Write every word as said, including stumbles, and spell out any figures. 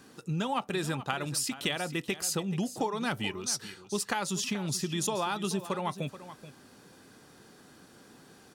não apresentaram sequer a detecção do coronavírus. Os casos tinham sido isolados e foram acompanhados